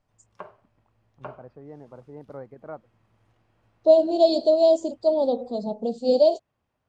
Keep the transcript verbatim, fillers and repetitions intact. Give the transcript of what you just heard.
Me parece bien, me parece bien, pero ¿de qué trata? Pues mira, yo te voy a decir como dos cosas. ¿Prefieres